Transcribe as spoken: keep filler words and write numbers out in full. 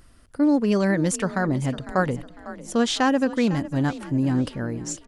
Colonel Wheeler and Mister Harmon had departed, so a shout of agreement went up from the young Careys.